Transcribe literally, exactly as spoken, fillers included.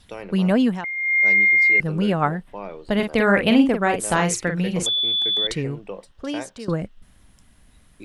We know you have and you can see than we are, but if there are any the right size for me to, to please do it.